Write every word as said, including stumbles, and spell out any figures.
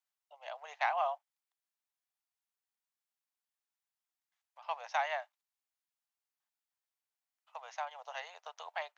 Mẹ ông có đi khám không? Mà không hiểu sao nha. Không hiểu sao nhưng mà tôi thấy tôi tự may